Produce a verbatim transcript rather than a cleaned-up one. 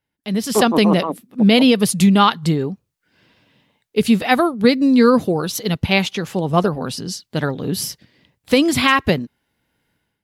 and this is something that many of us do not do. If you've ever ridden your horse in a pasture full of other horses that are loose, things happen.